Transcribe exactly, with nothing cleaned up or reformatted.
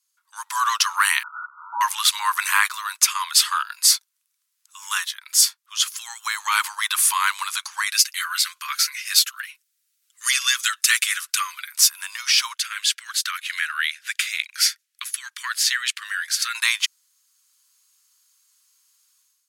Roberto Duran, Marvelous Marvin Hagler, and Thomas Hearns. Legends, whose four-way rivalry defined one of the greatest eras in boxing history. Relive their decade of dominance in the new Showtime sports documentary, The Kings, a four-part series premiering Sunday,